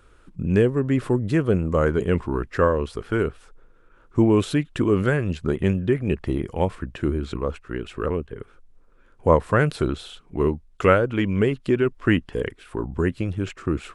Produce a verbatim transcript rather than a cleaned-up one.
never be forgiven by the Emperor Charles the Fifth, who will seek to avenge the indignity offered to his illustrious relative, while Francis will gladly make it a pretext for breaking his truce